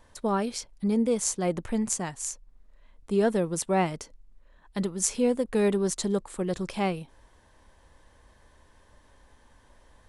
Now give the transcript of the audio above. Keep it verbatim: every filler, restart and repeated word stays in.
white, and in this lay the princess. The other was red, and it was here that Gerda was to look for little Kay.